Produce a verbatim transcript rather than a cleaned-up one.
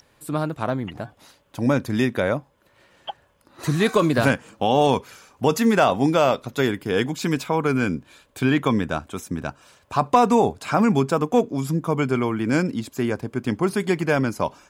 쓰면 하는 바람입니다. 정말 들릴까요? 들릴 겁니다. 네. 어, 멋집니다. 뭔가 갑자기 이렇게 애국심이 차오르는 들릴 겁니다. 좋습니다. 바빠도 잠을 못 자도 꼭 우승컵을 들어올리는 이십 세 이하 대표팀 볼수 있길 기대하면서